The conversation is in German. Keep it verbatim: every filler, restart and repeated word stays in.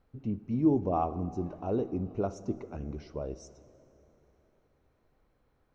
Die Biowaren sind alle in Plastik eingeschweißt.